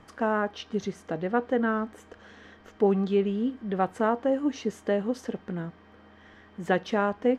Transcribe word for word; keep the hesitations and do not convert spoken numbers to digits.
čtyři sta devatenáct v pondělí dvacátého šestého srpna. Začátek